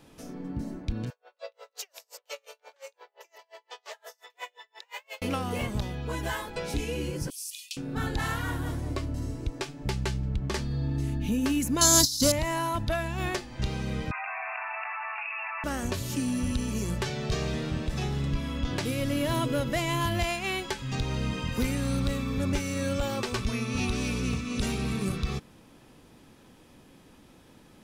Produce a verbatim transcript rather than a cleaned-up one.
Without Jesus, my life. He's my shepherd, my shield, lily of the valley, wheel in the middle of a wheel.